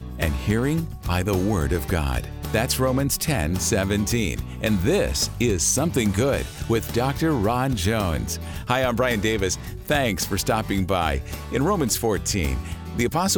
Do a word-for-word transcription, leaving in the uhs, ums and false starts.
and hearing by the Word of God. That's Romans ten seventeen. And this is Something Good with Doctor Ron Jones. Hi, I'm Brian Davis. Thanks for stopping by. In Romans fourteen, the Apostle